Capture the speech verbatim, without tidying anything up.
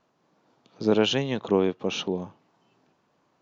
заражение крови пошло